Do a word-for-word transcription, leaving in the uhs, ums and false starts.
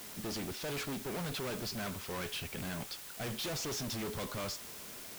busy with Fetish Week, but wanted to write this now before I chicken out. I've just listened to your podcast,